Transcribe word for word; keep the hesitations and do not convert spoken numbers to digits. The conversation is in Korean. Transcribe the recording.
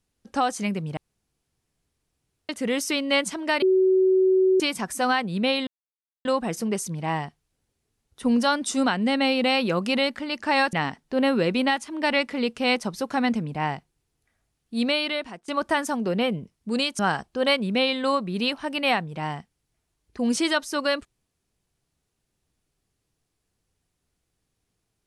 부터 진행됩니다. 들을 수 있는 참가리 작성한 이메일로 발송됐습니다. 종전 줌 안내 메일에 여기를 클릭하여 또는 웹이나 참가를 클릭해 접속하면 됩니다. 이메일을 받지 못한 성도는 문의 또는 이메일로 미리 확인해야 합니다. 동시 접속은